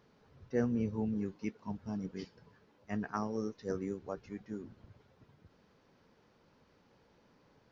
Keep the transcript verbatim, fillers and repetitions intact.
Tell me whom you keep company with, and I'll tell you what you do.